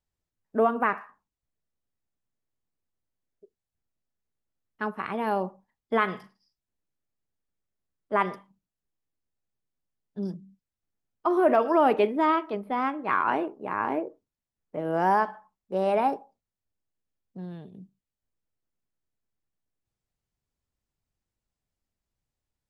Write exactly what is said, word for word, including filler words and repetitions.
Đồ ăn vặt. Không phải đâu. Lạnh. Lạnh. Ừ. Ồ đúng rồi, chính xác, chính xác, giỏi, giỏi. Được, về đấy. Ừ.